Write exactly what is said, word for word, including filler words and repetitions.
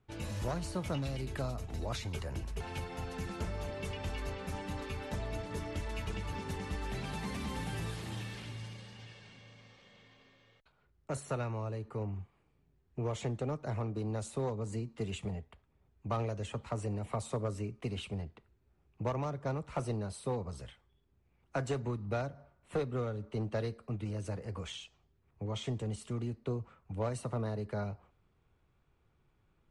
Voice of America, Washington. আসসালামু আলাইকুম। ওয়াশিংটনত এখন বিন্যাস বাজি ত্রিশ মিনিট, বাংলাদেশত হাজিনা পাঁচশো বাজি ত্রিশ মিনিট, বর্মার কানত হাজিনা শো বাজের। আজ বুধবার ফেব্রুয়ারি তিন তারিখ দুই হাজার একুশ। ওয়াশিংটন স্টুডিও তো ভয়েস অফ আমেরিকা